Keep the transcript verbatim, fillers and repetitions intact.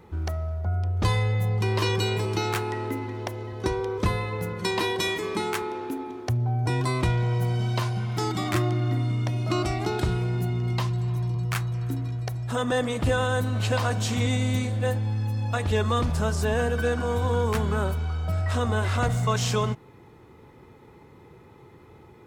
همه میگن که عجیبه اگه منتظر بمونم، همه حرفاشون